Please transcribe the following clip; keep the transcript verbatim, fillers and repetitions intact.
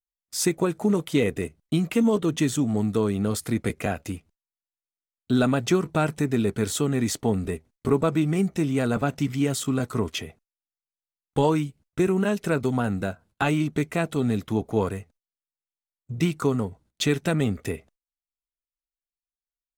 Se qualcuno chiede, in che modo Gesù mondò i nostri peccati? La maggior parte delle persone risponde, probabilmente li ha lavati via sulla croce. Poi, per un'altra domanda, hai il peccato nel tuo cuore? Dicono, certamente.